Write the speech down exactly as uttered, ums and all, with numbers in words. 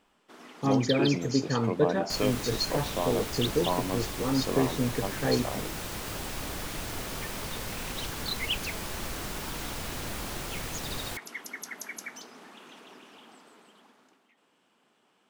I'm going to become bitter and distrustful of people because one person betrayed me.